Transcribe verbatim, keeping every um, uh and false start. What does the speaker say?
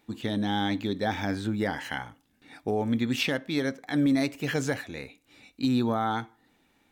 وكان جودها زوياخا ومن دي بشابيرت أمينايت كي خزخلي إيوا